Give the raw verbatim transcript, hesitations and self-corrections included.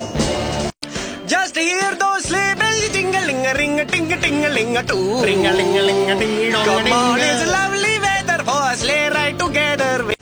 Just hear those sleigh bells jingling a ring a ting a ting a ling a too. Ring a ling a ling a ding dong. Come on, it's lovely weather for a sleigh ride together.